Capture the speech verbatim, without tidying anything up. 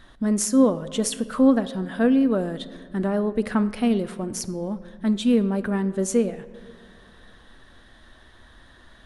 Mansour, just recall that unholy word, and I will become Caliph once more, and you my Grand Vizier.